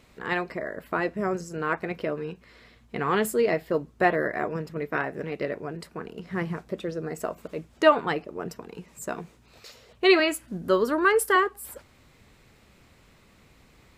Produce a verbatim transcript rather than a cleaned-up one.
I don't care. Five pounds is not going to kill me. And honestly, I feel better at one twenty-five than I did at one twenty. I have pictures of myself that I don't like at one twenty. So anyways, those were my stats.